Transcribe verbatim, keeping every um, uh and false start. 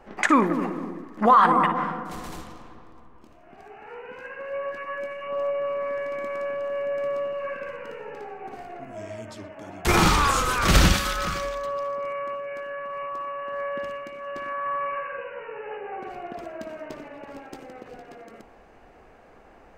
two, one.